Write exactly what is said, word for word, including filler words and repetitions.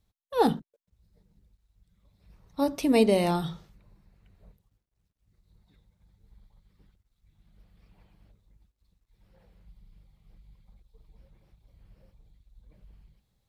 Ah, ottima idea.